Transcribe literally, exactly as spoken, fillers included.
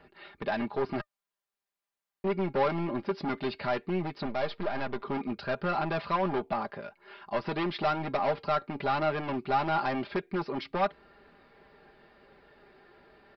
Mit einem großen Bäumen und Sitzmöglichkeiten, wie zum Beispiel einer begrünten Treppe an der Frauenlobbarke. Außerdem schlagen die beauftragten Planerinnen und Planer einen Fitness- und Sport